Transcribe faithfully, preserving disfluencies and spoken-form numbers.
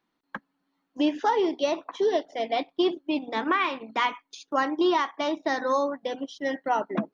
Before you get too excited, keep in mind that only applies a row dimensional problem.